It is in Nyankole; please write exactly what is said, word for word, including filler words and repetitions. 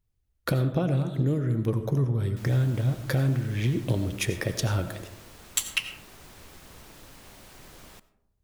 Kampala n'orurembo rukuru rwa Uganda kandi ruri omu kicweka ky'ahagati.